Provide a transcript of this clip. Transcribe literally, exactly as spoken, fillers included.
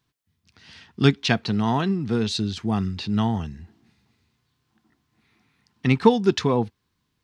Luke chapter nine, verses one to nine. And he called the twelve